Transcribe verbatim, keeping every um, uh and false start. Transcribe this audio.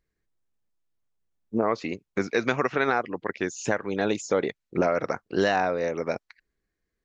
No, sí, es, es mejor frenarlo porque se arruina la historia, la verdad, la verdad.